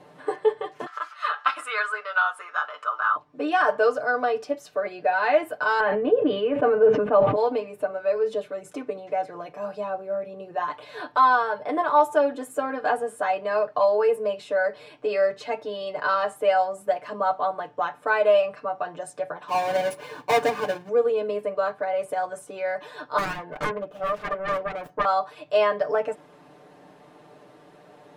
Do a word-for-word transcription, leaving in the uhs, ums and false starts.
I seriously did not see that until now. But yeah, those are my tips for you guys. Uh, maybe some of this was helpful. Maybe some of it was just really stupid and you guys were like, oh yeah, we already knew that. Um, and then also just sort of as a side note, always make sure that you're checking uh, sales that come up on like Black Friday and come up on just different holidays. Ulta had a really amazing Black Friday sale this year. Um, Urban Decay had a really one as well. And like I